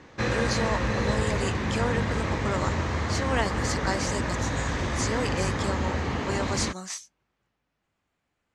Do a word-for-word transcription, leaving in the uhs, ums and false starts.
友情、思いやり、協力の心は将来の社会生活に強い影響を及ぼします。